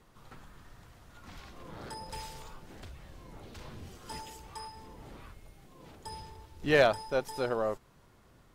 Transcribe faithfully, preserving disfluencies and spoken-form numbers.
Yeah, that's the heroic.